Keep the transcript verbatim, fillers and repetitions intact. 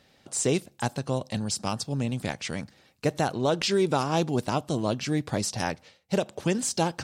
Safe, ethical, and responsible manufacturing. Get that luxury vibe without the luxury price tag. Hit up quince dot